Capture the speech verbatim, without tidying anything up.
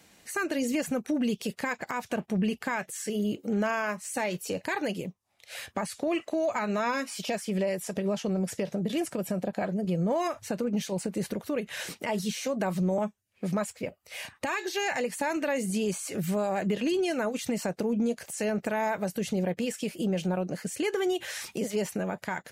Александр известна публике как автор публикаций на сайте Карнеги, поскольку она сейчас является приглашенным экспертом Берлинского центра Карнеги, но сотрудничала с этой структурой еще давно в Москве. Также Александра здесь, в Берлине, научный сотрудник Центра восточноевропейских и международных исследований, известного как